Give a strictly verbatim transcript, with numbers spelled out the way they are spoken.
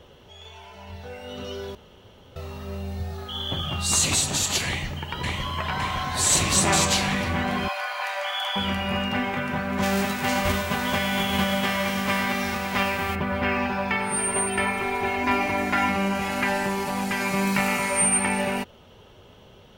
Season Stream. Season Stream.